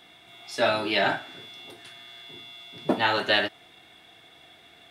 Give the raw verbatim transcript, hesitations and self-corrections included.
So, yeah. Now that that